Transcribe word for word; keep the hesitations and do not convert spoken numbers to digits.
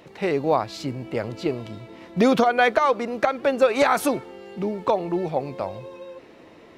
替我伸张正义，流传来到民间变做野史，愈讲愈轰动。